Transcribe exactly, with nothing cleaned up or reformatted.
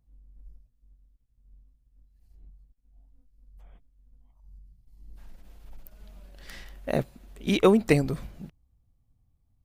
É, e eu entendo.